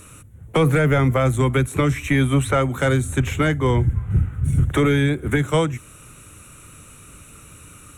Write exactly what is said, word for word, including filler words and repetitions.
Pozdrawiam Was w obecności Jezusa Eucharystycznego, który wychodzi